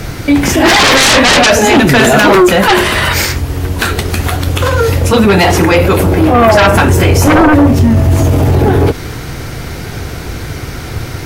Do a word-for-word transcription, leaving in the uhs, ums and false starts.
I've seen the personality. It's lovely when they actually wake up for people, because I fancy it.